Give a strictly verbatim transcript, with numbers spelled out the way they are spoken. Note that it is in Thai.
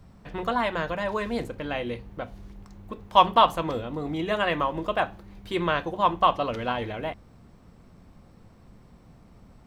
มึงก็ไลน์มาก็ได้เว้ยไม่เห็นจะเป็นไรเลยแบบกูพร้อมตอบเสมอมึงมีเรื่องอะไรเมามึงก็แบบพิมพ์มากูก็พร้อมตอบตลอดเวลาอยู่แล้วแหละ